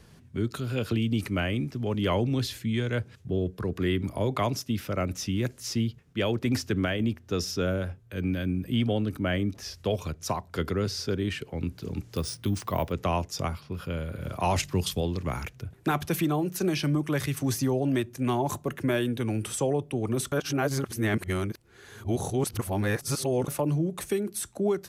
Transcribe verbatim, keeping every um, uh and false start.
Wirklich eine kleine Gemeinde, die ich auch führen muss, wo die Probleme auch ganz differenziert sind. Ich bin allerdings der Meinung, dass äh, eine, eine Einwohnergemeinde doch ein Zacken grösser ist und, und dass die Aufgaben tatsächlich äh, anspruchsvoller werden. Neben den Finanzen ist eine mögliche Fusion mit Nachbargemeinden und Solothurn. Es geht schnell, dass es nicht gehört. Auch kurz darauf am ersten Sorgen von Hug findet es gut,